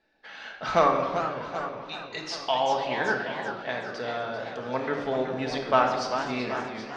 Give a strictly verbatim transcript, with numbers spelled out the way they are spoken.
Um, we it's all here at uh, the wonderful Music Box Theater.